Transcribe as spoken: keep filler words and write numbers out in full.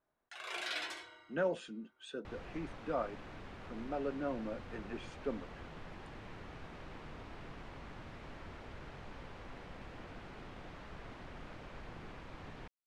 Nelson said that Heath died from melanoma in his stomach.